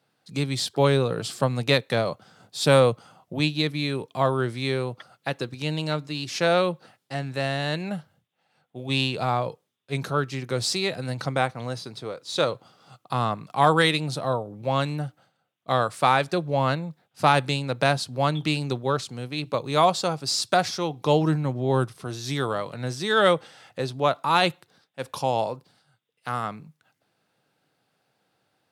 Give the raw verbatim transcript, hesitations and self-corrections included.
give you spoilers from the get-go. So we give you our review at the beginning of the show, and then we uh, encourage you to go see it and then come back and listen to it. So um, our ratings are one, are five to one, five being the best, one being the worst movie. But we also have a special golden award for zero. And a zero is what I have called um,